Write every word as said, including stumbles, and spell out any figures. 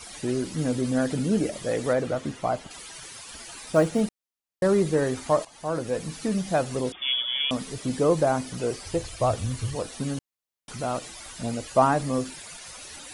to, you know, the American media. They write about these five. So I think very, very heart, heart of it, and students have little, if you go back to the six buttons of what human is about and the five most